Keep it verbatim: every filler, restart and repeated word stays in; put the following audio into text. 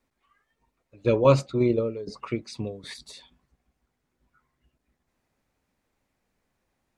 The worst will always creaks most.